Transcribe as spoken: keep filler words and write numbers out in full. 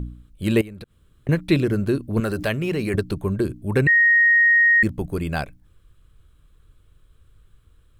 இல்லையென்றால் கிணற்றிலிருந்து உனது தண்ணீரை எடுத்துக் கொண்டு உடனே தீர்ப்பு கூறினார்.